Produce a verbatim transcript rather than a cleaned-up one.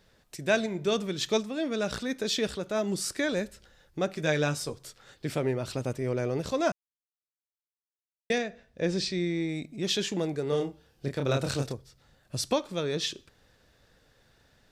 תדע למדוד ולשקול דברים ולהחליט איזושהי החלטה מושכלת מה כדאי לעשות. לפעמים ההחלטה תהיה אולי לא נכונה. איזושהי, יש איזשהו מנגנון לקבלת החלטות. אז פה כבר יש